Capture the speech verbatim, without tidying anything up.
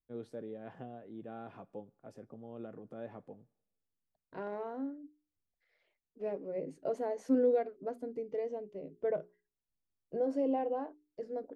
Me gustaría ir a Japón, hacer como la ruta de Japón. Ah, ya pues, o sea, es un lugar bastante interesante, pero no sé, la verdad, es una